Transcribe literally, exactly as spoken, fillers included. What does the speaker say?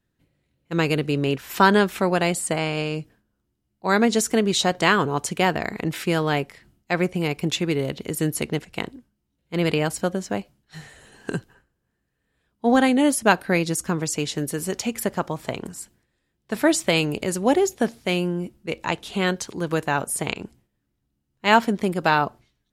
Am I going to be made fun of for what I say? Or am I just going to be shut down altogether and feel like everything I contributed is insignificant? Anybody else feel this way? Well, what I notice about courageous conversations is it takes a couple things. The first thing is, what is the thing that I can't live without saying? I often think about